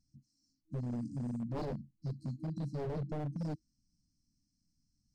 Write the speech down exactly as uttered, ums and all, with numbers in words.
Y, y bueno, aquí con tu favorito,